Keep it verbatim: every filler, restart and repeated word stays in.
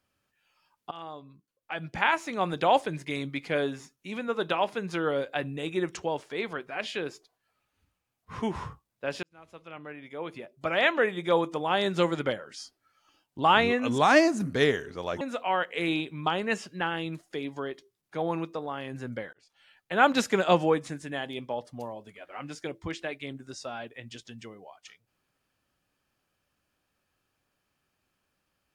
Um, I'm passing on the Dolphins game because even though the Dolphins are a, a negative twelve favorite, that's just, whew, that's just not something I'm ready to go with yet. But I am ready to go with the Lions over the Bears. Lions, Lions and Bears. I like. Lions are a minus nine favorite, going with the Lions and Bears. And I'm just going to avoid Cincinnati and Baltimore altogether. I'm just going to push that game to the side and just enjoy watching.